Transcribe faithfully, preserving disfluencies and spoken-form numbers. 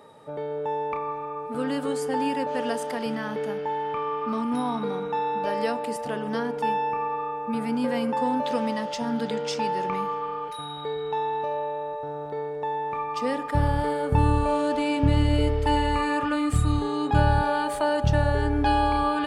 Volevo salire per la scalinata, ma un uomo, dagli occhi stralunati, mi veniva incontro minacciando di uccidermi. Cercavo di metterlo in fuga facendo